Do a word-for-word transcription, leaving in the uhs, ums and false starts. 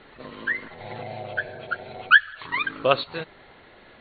Busted.